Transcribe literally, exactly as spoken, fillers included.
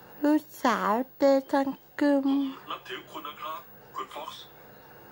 ลูกสาวเตทันกึมนับถือคุณนะครับคุณฟ็อกซ์